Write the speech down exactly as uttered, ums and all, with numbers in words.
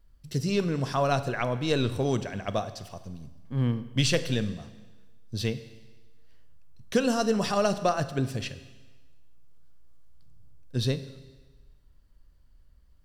كثير من المحاولات العربية للخروج عن عباءة الفاطميين مم. بشكل ما. زين كل هذه المحاولات باءت بالفشل. زين